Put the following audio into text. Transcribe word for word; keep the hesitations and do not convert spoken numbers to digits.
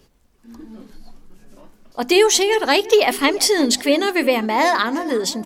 Og det er jo sikkert rigtigt, at fremtidens kvinder vil være meget anderledes end